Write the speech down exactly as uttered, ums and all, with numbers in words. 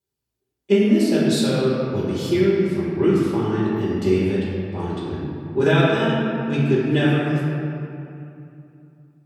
In this episode, we'll be hearing from Ruth Fein and David Bondman. Without them, we could never have